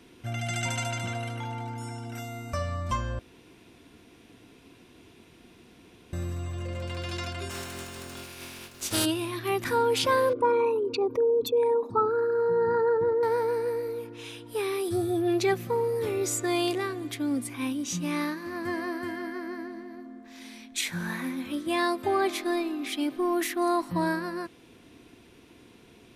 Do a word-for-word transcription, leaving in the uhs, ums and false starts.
妾儿头上戴着杜鹃花呀，迎着风儿随浪逐彩霞。船儿摇过春水不说话。